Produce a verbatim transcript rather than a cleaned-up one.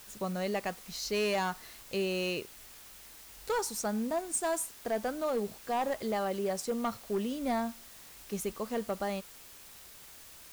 cuando él la catfishea, eh, todas sus andanzas tratando de buscar la validación masculina, que se coge al papá de